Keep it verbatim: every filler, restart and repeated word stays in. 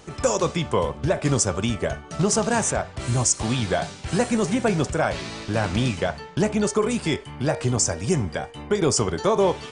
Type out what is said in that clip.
Todo tipo, la que nos abriga, nos abraza, nos cuida, la que nos lleva y nos trae, la amiga, la que nos corrige, la que nos alienta, pero sobre todo,